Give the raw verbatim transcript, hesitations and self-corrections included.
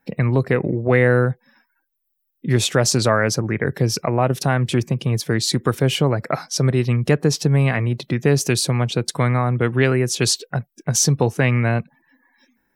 and look at where your stresses are as a leader. Because a lot of times you're thinking it's very superficial, like, oh, somebody didn't get this to me, I need to do this, there's so much that's going on. But really it's just a, a simple thing that